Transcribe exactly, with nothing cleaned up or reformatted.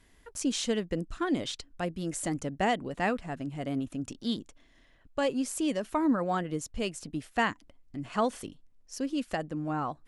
Perhaps he should have been punished by being sent to bed without having had anything to eat. But you see, the farmer wanted his pigs to be fat and healthy, so he fed them well.